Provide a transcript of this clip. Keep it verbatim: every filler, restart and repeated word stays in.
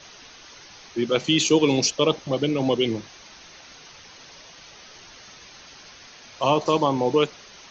بيبقى في شغل مشترك ما بيننا وما بينهم. اه طبعا موضوع